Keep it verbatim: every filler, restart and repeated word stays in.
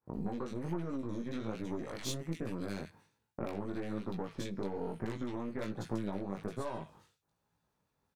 뭔가 해보려는 그 의지를 가지고 열심히 했기 때문에 오늘의 이런 또 멋진 또 배우들과 함께하는 작품이 나온 것 같아서